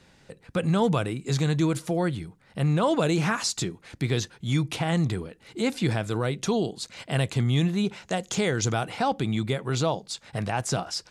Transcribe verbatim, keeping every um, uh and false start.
But nobody is going to do it for you. And nobody has to, because you can do it if you have the right tools and a community that cares about helping you get results. And that's us.